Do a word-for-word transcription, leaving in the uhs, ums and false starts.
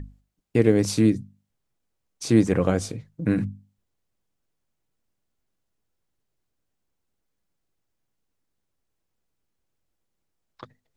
여름에 집이 집이 들어가지. 응.